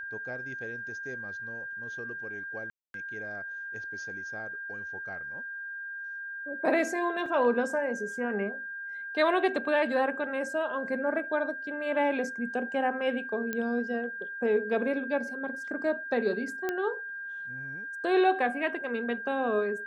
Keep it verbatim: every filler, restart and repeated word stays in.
tocar diferentes temas, no, no solo por el cual me quiera especializar o enfocar, ¿no? Me parece una fabulosa decisión, ¿eh? Qué bueno que te pude ayudar con eso, aunque no recuerdo quién era el escritor que era médico. Yo ya, Gabriel García Márquez, creo que era periodista, ¿no? Uh-huh. Estoy loca, fíjate que me invento